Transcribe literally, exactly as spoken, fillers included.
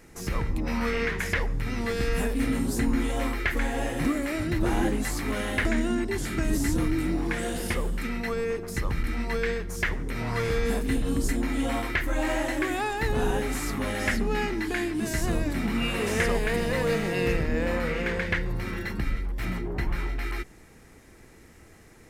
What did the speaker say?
Soaking wet, soaking wet. Have you losing your breath? Body sweat, body sweat. Soaking wet, soaking wet, soaking wet, soaking wet. Have you losing your breath? Body sweat, sweat, baby. Soaking wet, soaking wet.